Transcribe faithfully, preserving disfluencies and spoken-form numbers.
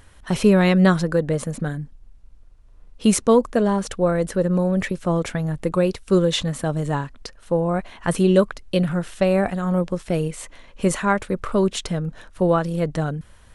I fear I am not a good businessman." He spoke the last words with a momentary faltering at the great foolishness of his act, for, as he looked in her fair and honourable face, his heart reproached him for what he had done.